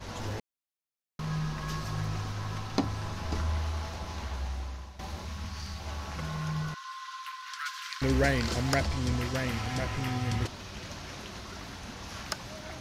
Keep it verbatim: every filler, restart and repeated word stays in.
The rain. I'm rapping in the rain. I'm rapping in the